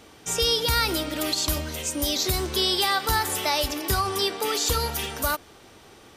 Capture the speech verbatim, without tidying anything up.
Я не грущу, снежинки, я вас таять в дом не пущу. К вам